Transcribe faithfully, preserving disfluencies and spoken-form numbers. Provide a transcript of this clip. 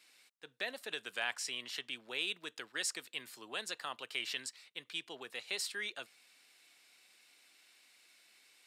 The benefit of the vaccine should be weighed with the risk of influenza complications in people with a history of